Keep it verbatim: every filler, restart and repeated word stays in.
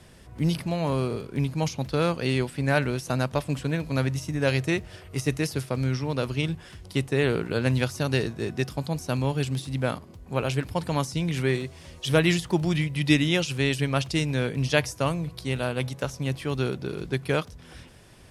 uniquement, euh, uniquement chanteur, et au final ça n'a pas fonctionné, donc on avait décidé d'arrêter, et c'était ce fameux jour d'avril qui était euh, l'anniversaire des, des, des trente ans de sa mort, et je me suis dit ben voilà, je vais le prendre comme un signe, je vais, je vais aller jusqu'au bout du, du délire, je vais, je vais m'acheter une, une Jack Stang qui est la, la guitare signature de, de, de Kurt.